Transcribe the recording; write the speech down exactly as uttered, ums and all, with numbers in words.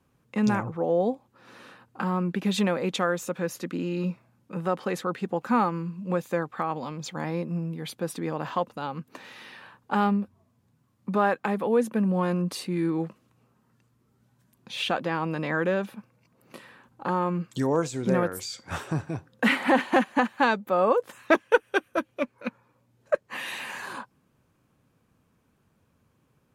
in yeah. that role. Um, because, you know, H R is supposed to be the place where people come with their problems, right? And you're supposed to be able to help them. Um, but I've always been one to shut down the narrative. Um, Yours or theirs? Know, both.